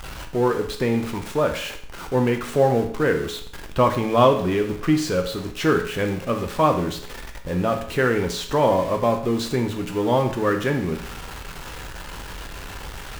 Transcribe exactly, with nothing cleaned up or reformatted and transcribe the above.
or abstain from flesh, or make formal prayers, talking loudly of the precepts of the church and of the fathers, and not caring a straw about those things which belong to our genuine.